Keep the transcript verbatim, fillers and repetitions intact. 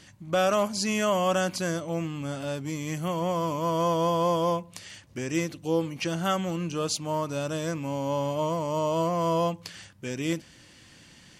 براه زیارت ام ابیها، برید قم که همونجاست مادر ما، برید